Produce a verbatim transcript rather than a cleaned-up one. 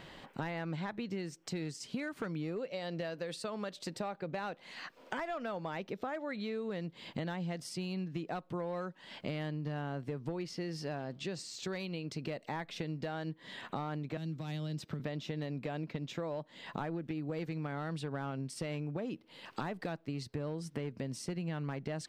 I am happy to to hear from you, and uh, there's so much to talk about. I don't know, Mike, if I were you and, and I had seen the uproar and uh, the voices uh, just straining to get action done on gun violence prevention and gun control, I would be waving my arms around saying, wait, I've got these bills. They've been sitting on my desk